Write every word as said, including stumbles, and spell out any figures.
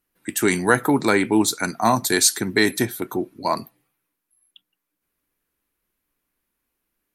between record labels and artists can be a difficult one.